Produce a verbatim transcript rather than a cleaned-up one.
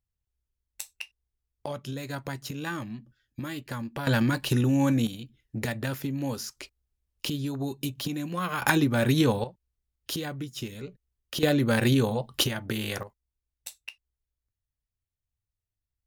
Ot lega pa cilam ma i Kampala ma kilwongo ni Gaddafi Mosque kiyubo i kine mwaka alip aryo ki abicel ki alip aryo ki abiro.